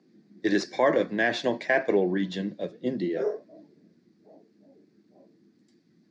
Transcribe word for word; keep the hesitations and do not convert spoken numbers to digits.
It is part of National Capital Region of India.